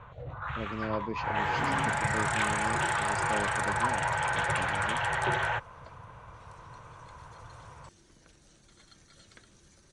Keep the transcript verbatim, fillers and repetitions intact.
Pragnęłabyś, aby wszystko tutaj zmienione pozostało podobnie?